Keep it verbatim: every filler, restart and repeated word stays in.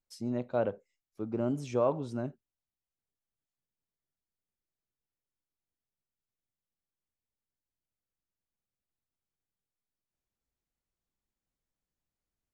Sim, né, cara? Foi grandes jogos, né?